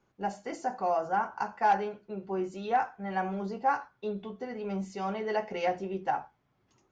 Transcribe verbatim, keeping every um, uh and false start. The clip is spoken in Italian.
La stessa cosa accade in poesia, nella musica, in tutte le dimensioni della creatività.